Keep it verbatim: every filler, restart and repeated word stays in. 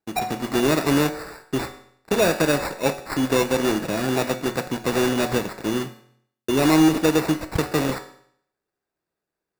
Junior i no, jest tyle teraz opcji do ogarnięcia, nawet na takim poziomie menadżerskim. Ja mam myślę dosyć przez to, że